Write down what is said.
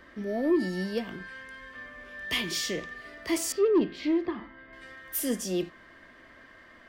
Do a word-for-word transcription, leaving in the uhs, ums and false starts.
模一样。但是他心里知道自己